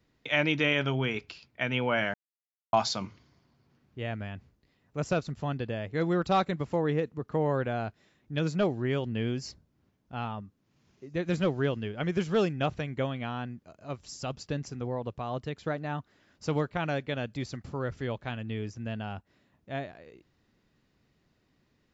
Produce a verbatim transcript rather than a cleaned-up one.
Any day of the week, anywhere. Awesome. Yeah, man. Let's have some fun today. We were talking before we hit record. Uh, you know, there's no real news. Um, there, there's no real news. I mean, there's really nothing going on of substance in the world of politics right now. So we're kind of gonna do some peripheral kind of news, and then uh, I,